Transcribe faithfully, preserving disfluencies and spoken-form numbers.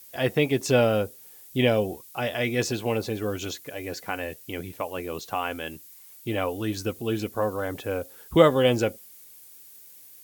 I think it's a, you know, I, I guess it's one of those things where it's just, I guess, kind of, you know, he felt like it was time and, you know, leaves the leaves the program to whoever it ends up